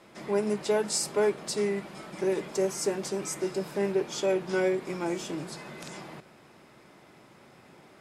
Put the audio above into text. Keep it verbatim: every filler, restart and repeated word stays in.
When the judge spoke to the death sentence, the defendant showed no emotions.